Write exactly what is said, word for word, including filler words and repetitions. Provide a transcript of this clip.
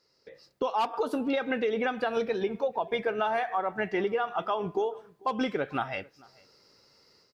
तो आपको सिंपली अपने टेलीग्राम चैनल के लिंक को कॉपी करना है और अपने टेलीग्राम अकाउंट को पब्लिक रखना है।